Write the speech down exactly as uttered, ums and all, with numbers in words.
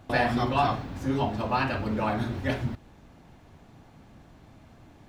แฟนก็ซื้อของชาวบ้านจากบนดอยมาเหมือนกัน